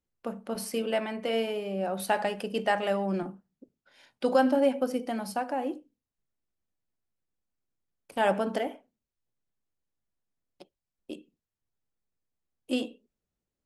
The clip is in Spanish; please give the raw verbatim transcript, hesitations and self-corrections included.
Pues posiblemente a Osaka hay que quitarle uno. ¿Tú cuántos días pusiste en Osaka ahí? Claro, pon tres. Y, y,